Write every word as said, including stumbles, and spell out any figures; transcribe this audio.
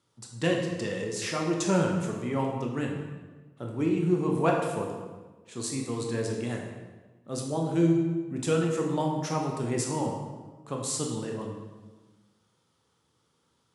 And dead days shall return from beyond the rim, and we who have wept for them shall see those days again, as one who, returning from long travel to his home, comes suddenly on